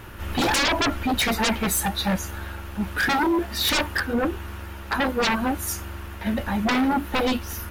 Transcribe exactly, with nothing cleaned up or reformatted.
The album features artists such as Prem Shakur, Awaz, and Iman Faiz.